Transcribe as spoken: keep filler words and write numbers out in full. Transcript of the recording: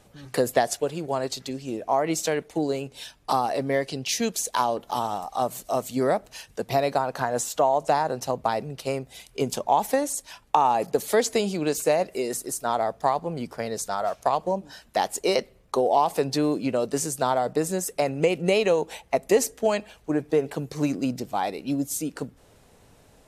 because that's what he wanted to do. He had already started pulling uh, American troops out uh, of, of Europe. The Pentagon kind of stalled that until Biden came into office. Uh, the first thing he would have said is, it's not our problem. Ukraine is not our problem. That's it. Go off and do, you know, this is not our business. And NATO, at this point, would have been completely divided. You would see